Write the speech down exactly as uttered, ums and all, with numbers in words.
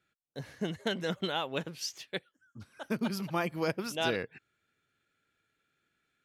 No, not Webster. Who's Mike Webster? Not...